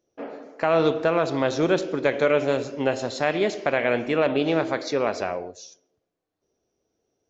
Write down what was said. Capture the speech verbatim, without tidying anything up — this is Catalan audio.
Cal adoptar les mesures protectores necessàries per a garantir la mínima afecció a les aus.